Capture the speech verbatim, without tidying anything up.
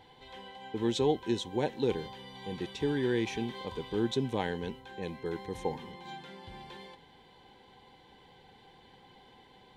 The result is wet litter and deterioration of the bird's environment and bird performance.